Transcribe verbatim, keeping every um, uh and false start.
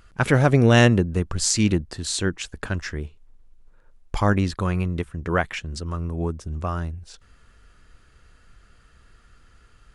After having landed, they proceeded to search the country, parties going in different directions among the woods and vines.